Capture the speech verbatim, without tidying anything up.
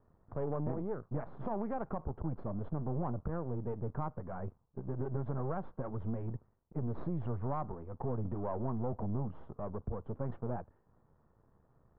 Play one more year. Yes. So we got a couple tweets on this. Number one, apparently they, they caught the guy. There's an arrest that was made in the Caesars robbery, according to uh, one local news uh, report. So thanks for that.